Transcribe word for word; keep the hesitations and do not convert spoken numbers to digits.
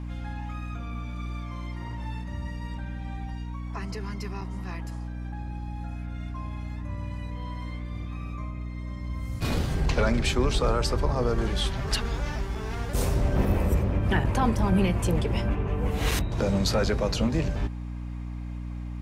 Bence ben cevabımı verdim. Herhangi bir şey olursa ararsa falan haber veriyorsun. Tamam. Evet, tam tahmin ettiğim gibi. Ben onun sadece patronu değilim.